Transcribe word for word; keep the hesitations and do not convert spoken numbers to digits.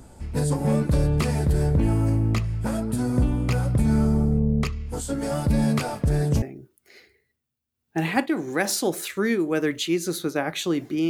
내 소원 듣게 되면 앞두 앞두 웃으며 대답해줘. And I had to wrestle through whether Jesus was actually being